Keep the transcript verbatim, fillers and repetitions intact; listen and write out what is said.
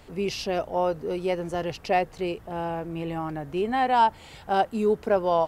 više od jedan zarez četiri miliona dinara i upravo